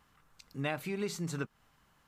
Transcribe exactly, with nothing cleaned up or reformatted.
Now, if you listen to the